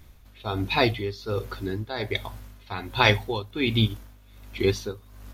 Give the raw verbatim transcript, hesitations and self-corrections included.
反派角色可能代表反派或对立角色。